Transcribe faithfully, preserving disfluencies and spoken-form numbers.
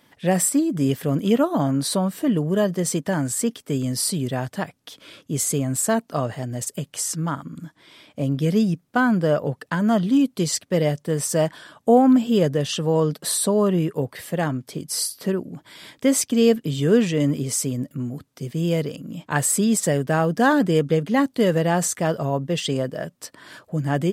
Razidi från Iran som förlorade sitt ansikte i en syraattack, iscensatt av hennes exman. En gripande och analytisk berättelse om hedersvåld, sorg och framtidstro. Det skrev juryn i sin motivering. Aziza Udauhdadeh blev glatt överraskad av beskedet. Hon hade